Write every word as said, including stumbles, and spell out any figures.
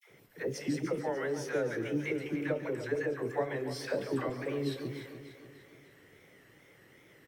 It's easy performance. Uh, the team they teamed up with Visit Performance, uh, two companies.